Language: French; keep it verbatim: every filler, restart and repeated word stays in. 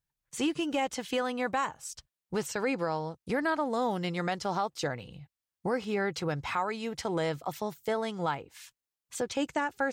so you can get to feeling your best. With Cerebral, you're not alone in your mental health journey. We're here to empower you to live a fulfilling life. So take that first